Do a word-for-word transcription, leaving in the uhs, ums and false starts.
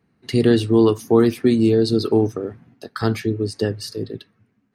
When the dictator's rule of forty-three years was over, the country was devastated.